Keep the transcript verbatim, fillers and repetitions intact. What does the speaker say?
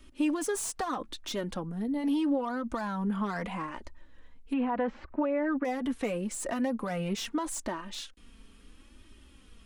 He was a stout gentleman, and he wore a brown hard hat. He had a square red face and a grayish mustache.